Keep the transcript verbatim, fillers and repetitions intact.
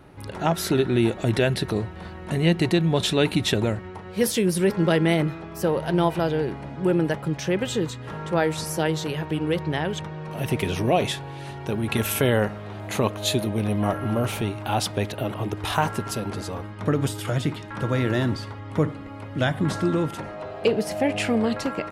Absolutely identical, and yet they didn't much like each other. History was written by men, so an awful lot of women that contributed to Irish society have been written out. I think it is right that we give fair truck to the William Martin Murphy aspect and on the path it sent us on. But it was tragic, the way it ends. But Rackham still loved. It was very traumatic.